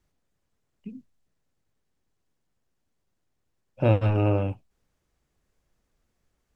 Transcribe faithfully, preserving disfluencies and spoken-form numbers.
呃，